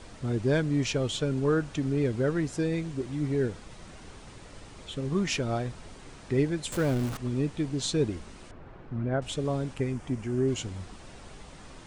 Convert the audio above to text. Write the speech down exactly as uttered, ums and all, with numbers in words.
By them you shall send word to me of everything that you hear. So Hushai, David's friend, went into the city when Absalom came to Jerusalem.